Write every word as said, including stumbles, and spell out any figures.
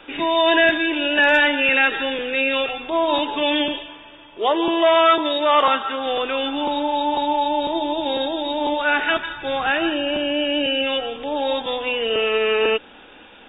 يحلفون بالله لكم ليرضوكم والله ورسوله أحق أن